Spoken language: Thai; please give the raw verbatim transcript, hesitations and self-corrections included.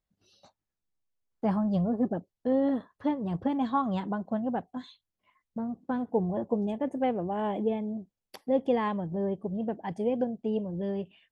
แต่ของหญิงก็คือแบบเออเพื่อนอย่างเพื่อนในห้องเนี้ยบางคนก็แบบเอ้ยบางบางกลุ่มก็กลุ่มเนี้ยก็จะไปแบบว่าเรียนเลือกกีฬาหมดเลยกลุ่มนี้แบบอาจจะเลือกดนตรีหมดเลย